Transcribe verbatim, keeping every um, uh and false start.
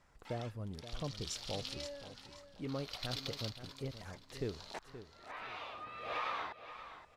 valve on your pump is faulty. You might have to empty it out too.